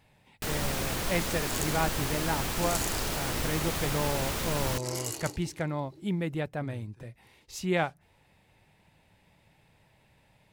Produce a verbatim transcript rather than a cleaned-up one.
eh, essere privati dell'acqua, eh, credo che lo oh, capiscano immediatamente, sia